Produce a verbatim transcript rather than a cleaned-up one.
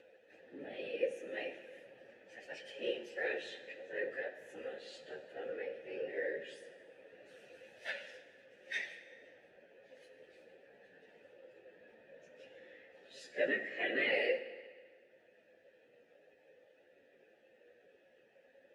I use my paintbrush because I've got so much stuff on my fingers. Just gonna kind of